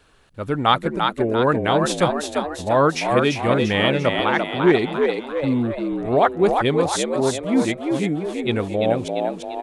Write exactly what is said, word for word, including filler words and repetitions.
Another knock at the door announced a large-headed young man in a black wig who brought with him a scorbutic youth in a long